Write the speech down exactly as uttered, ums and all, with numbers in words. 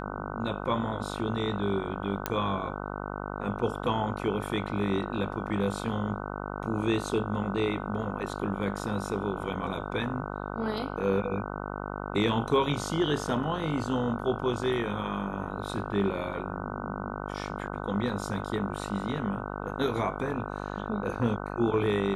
n'a pas mentionné de, de cas importants qui auraient fait que les, la population pouvait se demander, bon, est-ce que le vaccin, ça vaut vraiment la peine? Ouais. Euh, et encore ici, récemment, ils ont proposé, un, c'était la, je ne sais plus combien, cinquième ou sixième rappel euh, pour les